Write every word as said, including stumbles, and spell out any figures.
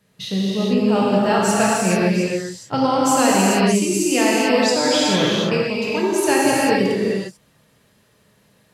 Will be held without spectators alongside a C C I four-star short April twenty-second.